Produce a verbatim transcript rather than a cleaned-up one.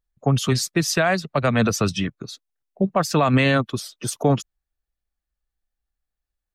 condições especiais de pagamento dessas dívidas, com parcelamentos, descontos